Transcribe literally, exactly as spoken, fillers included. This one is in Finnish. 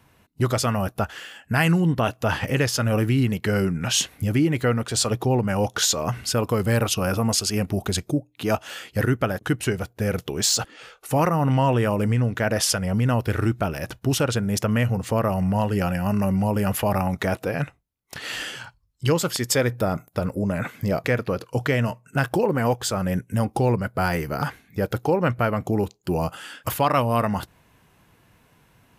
joka sanoi, että näin unta, että edessäni oli viiniköynnös, ja viiniköynnöksessä oli kolme oksaa. Se alkoi versoa ja samassa siihen puhkesi kukkia, ja rypäleet kypsyivät tertuissa. Faraon malja oli minun kädessäni, ja minä otin rypäleet, pusersin niistä mehun Faraon maljaan ja annoin maljan Faraon käteen. Joosef sitten selittää tämän unen ja kertoo, että okei, no nämä kolme oksaa, niin ne on kolme päivää, ja että kolmen päivän kuluttua Farao armahtaa